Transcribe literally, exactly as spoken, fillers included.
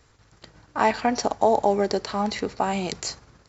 I hunted all over the town to find it.